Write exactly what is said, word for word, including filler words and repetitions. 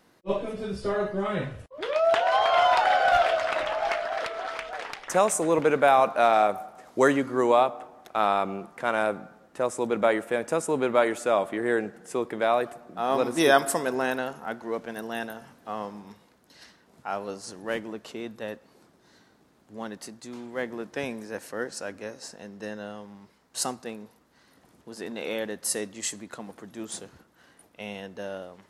Welcome to the Startup Grind. Tell us a little bit about uh, where you grew up, um, kind of tell us a little bit about your family. Tell us a little bit about yourself. You're here in Silicon Valley. Um, yeah, I'm from Atlanta. I grew up in Atlanta. Um, I was a regular kid that wanted to do regular things at first, I guess, and then um, something was in the air that said you should become a producer. And um,